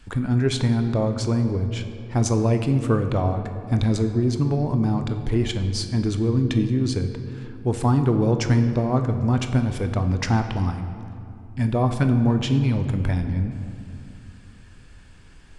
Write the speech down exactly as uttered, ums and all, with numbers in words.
can understand dog's language, has a liking for a dog, and has a reasonable amount of patience and is willing to use it, will find a well-trained dog of much benefit on the trap line, and often a more genial companion